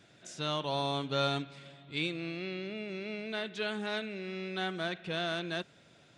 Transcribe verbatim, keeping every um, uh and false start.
سرابا إن جهنم كانت